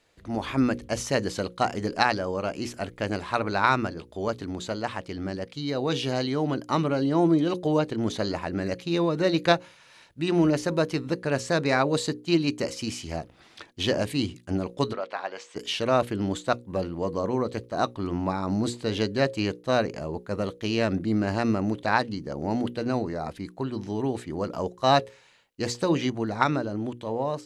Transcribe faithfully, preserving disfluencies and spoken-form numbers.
محمد السادس القائد الأعلى ورئيس أركان الحرب العامة للقوات المسلحة الملكية وجه اليوم الأمر اليومي للقوات المسلحة الملكية، وذلك بمناسبة الذكرى السابعة والستين لتأسيسها. جاء فيه أن القدرة على استشراف المستقبل وضرورة التأقلم مع مستجداته الطارئة وكذا القيام بمهام متعددة ومتنوعة في كل الظروف والأوقات يستوجب العمل المتواصل